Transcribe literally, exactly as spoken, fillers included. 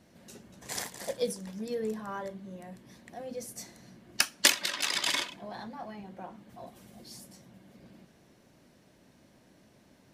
It's really hot in here. Let me just... Oh, I'm not wearing a bra. Oh, I just...